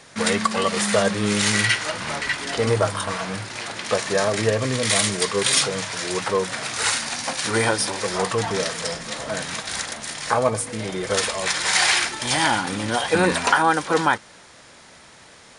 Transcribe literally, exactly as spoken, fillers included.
break a lot of studying. Came back home. But yeah, we haven't even done wardrobe, going for wardrobe. Rehearsal. The wardrobe rehearsal. And I want to see the rehearsal. Yeah, you know, even I want to put my